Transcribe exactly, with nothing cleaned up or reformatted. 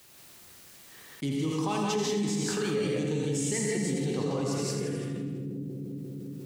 If your conscience is clear, you can be sensitive to the Holy Spirit.